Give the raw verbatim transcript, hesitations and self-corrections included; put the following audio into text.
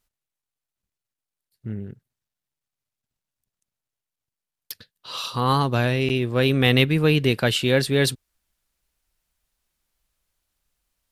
हम्म। हाँ भाई, वही मैंने भी वही देखा, शेयर्स वेयर्स।